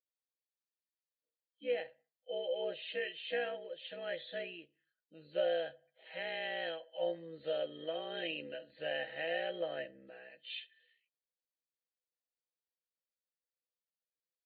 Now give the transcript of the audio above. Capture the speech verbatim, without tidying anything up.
Yeah, or, or sh- shall shall I say the hair on the line, the hairline match?